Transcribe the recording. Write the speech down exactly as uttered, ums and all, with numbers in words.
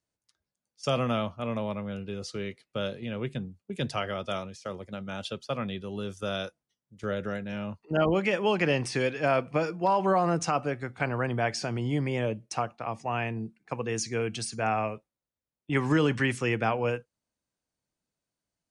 So I don't know. I don't know what I'm going to do this week, but you know, we can we can talk about that when we start looking at matchups. I don't need to live that dread right now. No, we'll get we'll get into it. Uh, but while we're on the topic of kind of running backs, I mean, you and me had talked offline a couple of days ago just about, you know, really briefly about what